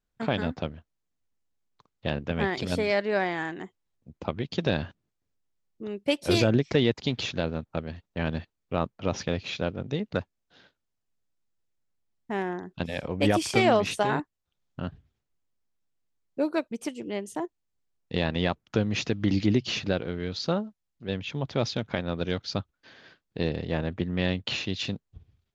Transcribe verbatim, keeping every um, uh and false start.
Hı Kaynağı hı. tabii. Yani demek Ha, ki işe ben yarıyor yani. tabii ki de Hmm, Peki özellikle yetkin kişilerden tabii. Yani ra- rastgele kişilerden değil de ha. hani o Peki şey yaptığım işte olsa heh, yok yok bitir cümleni sen. yani yaptığım işte bilgili kişiler övüyorsa benim için motivasyon kaynağıdır yoksa e, yani bilmeyen kişi için